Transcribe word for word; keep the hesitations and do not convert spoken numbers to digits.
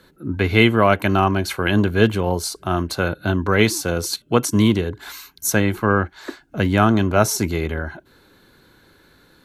behavioral economics for individuals um, to embrace this. What's needed, say, for a young investigator?